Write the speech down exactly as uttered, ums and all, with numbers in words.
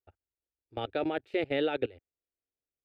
म्हाका मातशें हें लागलें